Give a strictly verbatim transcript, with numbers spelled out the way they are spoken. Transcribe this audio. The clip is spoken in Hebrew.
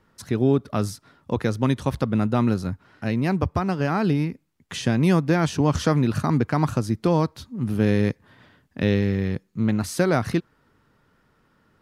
שכירות, אז אוקיי, אז בוא נדחוף את הבן אדם לזה. העניין בפן הריאלי, כשאני יודע שהוא עכשיו נלחם בכמה חזיתות, ומנסה להכיל